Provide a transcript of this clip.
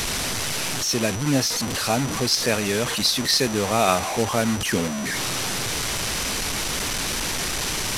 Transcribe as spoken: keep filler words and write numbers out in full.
C'est la dynastie Kran postérieure qui succédera à Hohan Tiong.